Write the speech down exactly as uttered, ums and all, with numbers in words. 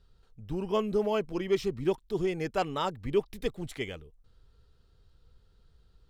দুর্গন্ধময় পরিবেশে বিরক্ত হয়ে নেতার নাক বিরক্তিতে কুঁচকে গেল।